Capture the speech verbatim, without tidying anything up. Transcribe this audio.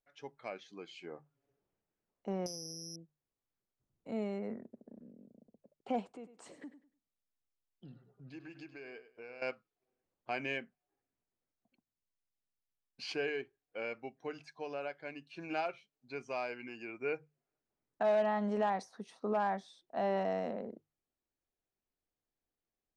çok karşılaşıyor. Ee, e, tehdit. Gibi gibi. Ee, hani şey e, bu politik olarak hani kimler cezaevine girdi? Öğrenciler, suçlular, e,